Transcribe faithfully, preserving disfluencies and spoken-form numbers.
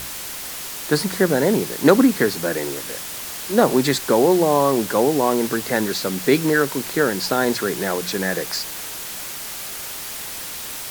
Doesn't care about any of it. Nobody cares about any of it. No, we just go along, we go along and pretend there's some big miracle cure in science right now with genetics.